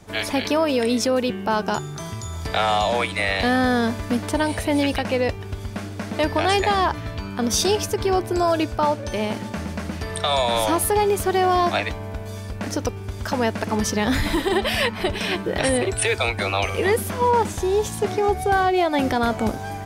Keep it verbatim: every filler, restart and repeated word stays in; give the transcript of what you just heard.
最近多いよ異常リッパーが。あー多いね。うんめっちゃランク戦で見かける。でこの間あの寝室鬼没のリッパーおってさすがにそれはちょっとかもやったかもしれん。強いと思うけどな俺は。嘘寝室鬼没はありやないんかなと思う。